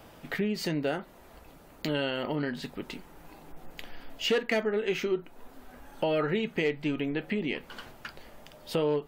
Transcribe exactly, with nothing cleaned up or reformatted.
decrease in the uh, owner's equity. Share capital issued or repaid during the period. So